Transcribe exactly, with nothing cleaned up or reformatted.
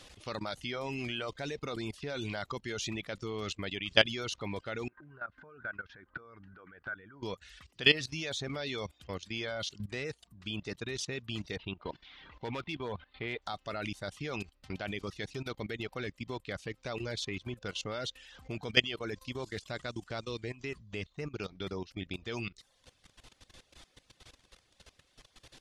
Formación local e provincial na copia os sindicatos maioritarios convocaron unha folga no sector do metal e Lugo. Tres días en maio, os días dez, vinte e tres e vinte e cinco. O motivo é a paralización da negociación do convenio colectivo que afecta a unhas seis mil persoas, un convenio colectivo que está caducado dende decembro do dous mil vinte e un.